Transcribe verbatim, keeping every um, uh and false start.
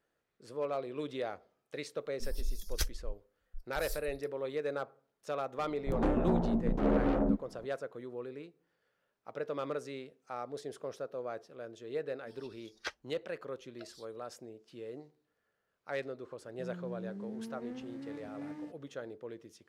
zvolali ľudia tristopäťdesiat tisíc podpisov. Na referende bolo jeden celá dva milióna ľudí tejto krajiny, dokonca viac ako ju volili. A preto ma mrzí a musím skonštatovať len, že jeden aj druhý neprekročili svoj vlastný tieň a jednoducho sa nezachovali ako ústavní činitelia, ale ako obyčajní politici.